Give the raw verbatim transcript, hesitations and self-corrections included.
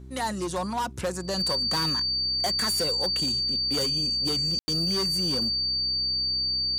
and is on no president of Ghana. Eka say okay, ye ye ye liaise him.